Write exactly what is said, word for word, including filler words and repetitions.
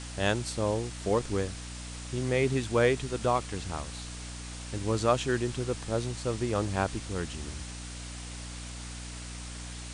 And so, forthwith, he made his way to the doctor's house, and was ushered into the presence of the unhappy clergyman.